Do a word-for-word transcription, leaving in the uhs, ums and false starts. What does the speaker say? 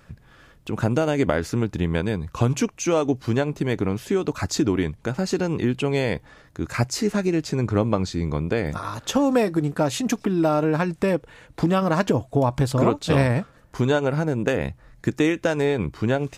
좀 간단하게 말씀을 드리면은 건축주하고 분양팀의 그런 수요도 같이 노린, 그러니까 사실은 일종의 그 같이 사기를 치는 그런 방식인 건데. 아, 처음에 그러니까 신축 빌라를 할 때 분양을 하죠. 그 앞에서. 그렇죠. 네. 분양을 하는데 그때 일단은 분양팀